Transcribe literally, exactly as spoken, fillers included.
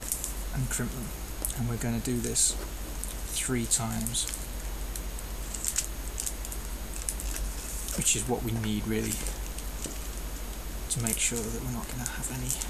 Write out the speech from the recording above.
and crimp them, and we're going to do this three times, which is what we need really to make sure that we're not going to have any